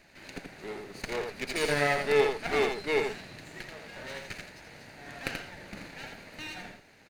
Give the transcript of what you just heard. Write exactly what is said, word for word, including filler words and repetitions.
Good, good. Get your head around. Good, good, good.